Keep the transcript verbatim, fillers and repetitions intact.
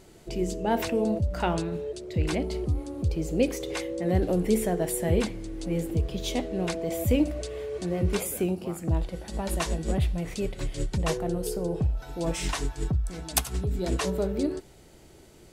It is bathroom cum toilet. It is mixed. And then on this other side, there's the kitchen, no, the sink. And then this sink is multi-purpose. I can brush my feet and I can also wash. I'll give you an overview.